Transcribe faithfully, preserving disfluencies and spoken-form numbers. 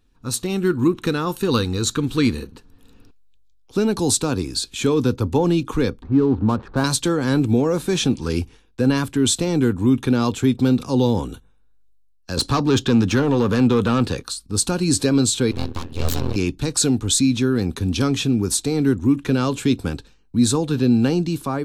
A standard root canal filling is completed. Clinical studies show that the bony crypt heals much faster and more efficiently than after standard root canal treatment alone. As published in the Journal of Endodontics, the studies demonstrate a Pexam procedure in conjunction with standard root canal treatment resulted in ninety-five